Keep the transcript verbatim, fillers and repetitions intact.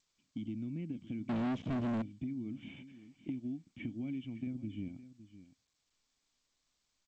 Il est nommé d'après le grand scandinave Beowulf, héros puis roi légendaire des Géats.